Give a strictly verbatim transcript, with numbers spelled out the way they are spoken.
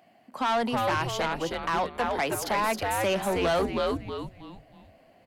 Quality, Quality fashion, fashion without, without the price tag. Say hello. hello.